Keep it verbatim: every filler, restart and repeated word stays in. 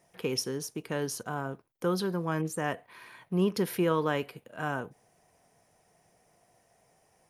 cases because uh, those are the ones that need to feel like uh,